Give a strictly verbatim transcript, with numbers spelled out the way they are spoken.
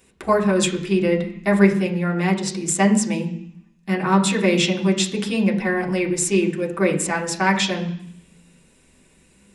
Porthos repeated, "Everything your majesty sends me," an observation which the king apparently received with great satisfaction.